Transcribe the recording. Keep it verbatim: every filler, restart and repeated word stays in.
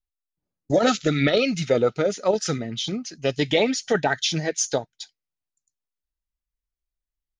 One of the main developers also mentioned that the game's production had stopped.